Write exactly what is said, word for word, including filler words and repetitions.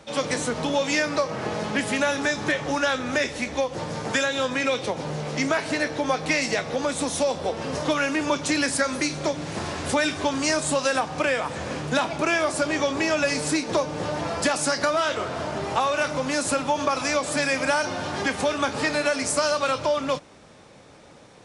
Eso que se estuvo viendo y finalmente una en México del año dos mil ocho. Imágenes como aquella, como esos ojos, como en el mismo Chile se han visto, fue el comienzo de las pruebas. Las pruebas, amigos míos, les insisto, ya se acabaron. Ahora comienza el bombardeo cerebral de forma generalizada para todos nosotros.